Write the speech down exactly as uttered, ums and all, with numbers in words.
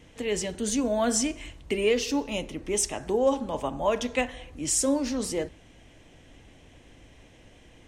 trezentos e onze, trecho entre Pescador, Nova Módica e São José.